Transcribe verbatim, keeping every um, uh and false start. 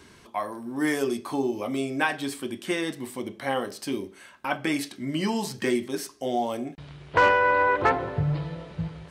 are really cool. I mean, not just for the kids, but for the parents too. I based Mules Davis on